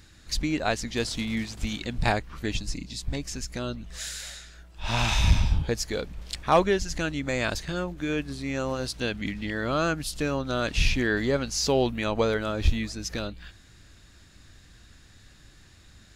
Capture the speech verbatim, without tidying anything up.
speed, I suggest you use the impact proficiency. It just makes this gun it's good. How good is this gun, you may ask? How good is the L S W, Nero? I'm still not sure. You haven't sold me on whether or not I should use this gun.